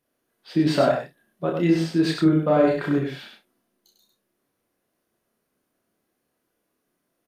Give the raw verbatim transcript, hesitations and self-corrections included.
seaside, but is this goodbye cliff?